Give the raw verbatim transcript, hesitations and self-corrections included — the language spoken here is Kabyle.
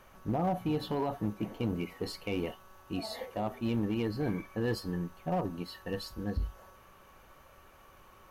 Maɣef ay isuḍaf tikin deg tfaska-a, yessefk ɣef yimedyazen ad aznen kraḍ n yisefra s tmaziɣt?